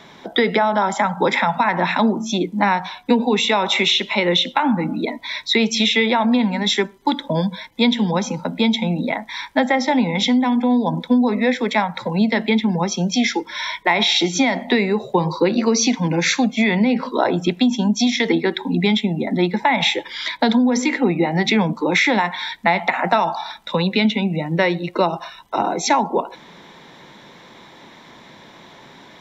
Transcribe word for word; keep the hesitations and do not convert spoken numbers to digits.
对标到像国产化的寒武纪，那用户需要去适配的是棒的语言，所以其实要面临的是不同编程模型和编程语言。那在算力原生当中，我们通过约束这样统一的编程模型技术来实现对于混合异构系统的数据内核以及并行机制的一个统一编程语言的一个范式。那通过 C Q 语言的这种格式来来达到统一编程语言的一个呃效果。